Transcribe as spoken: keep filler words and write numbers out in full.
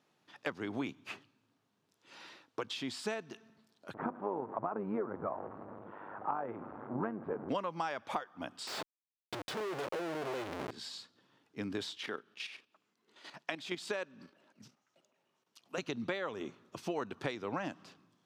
every week. But she said, a couple, about a year ago, I rented one of my apartments to two of the older ladies in this church. And she said they can barely afford to pay the rent.